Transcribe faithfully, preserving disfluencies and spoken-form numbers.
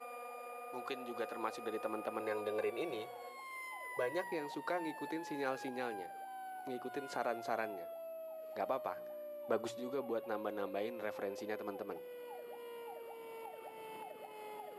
mungkin juga termasuk dari teman-teman yang dengerin ini, banyak yang suka ngikutin sinyal-sinyalnya, ngikutin saran-sarannya. Gak apa-apa, bagus juga buat nambah-nambahin referensinya teman-teman.